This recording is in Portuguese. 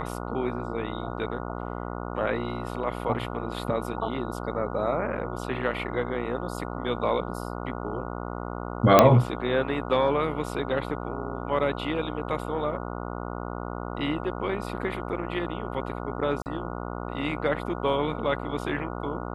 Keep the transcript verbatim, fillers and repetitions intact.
as coisas ainda, né? Mas lá fora, tipo, nos Estados Unidos, Canadá, você já chega ganhando cinco mil dólares de boa. E aí Uau. você ganhando em dólar, você gasta com moradia, alimentação lá. E depois fica juntando um dinheirinho, volta aqui pro Brasil e gasta o dólar lá que você juntou.